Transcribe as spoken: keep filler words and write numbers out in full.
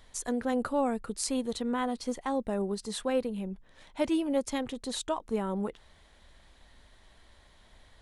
and Glencora could see that a man at his elbow was dissuading him, had even attempted to stop the arm which